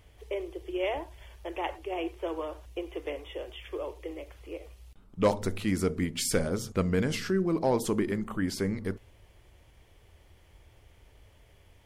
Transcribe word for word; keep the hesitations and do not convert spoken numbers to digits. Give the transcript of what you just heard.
end of the year, and that guides our interventions throughout the next year. Doctor Keza Beach says the ministry will also be increasing its